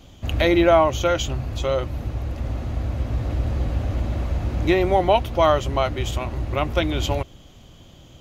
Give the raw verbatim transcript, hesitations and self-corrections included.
eighty dollar session. So getting more multipliers, it might be something, but I'm thinking it's only